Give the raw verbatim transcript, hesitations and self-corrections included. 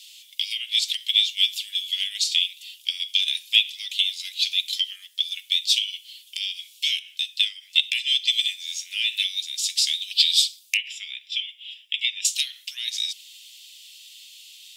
a lot of these companies went through the virus thing, uh, but I think Lockheed has actually covered up a little bit too. Um, but the, um, the annual dividend is nine dollars and six cents, which is excellent. So again, the stock price is